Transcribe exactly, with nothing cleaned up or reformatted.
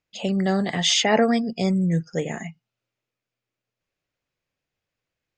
became known as shadowing in nuclei.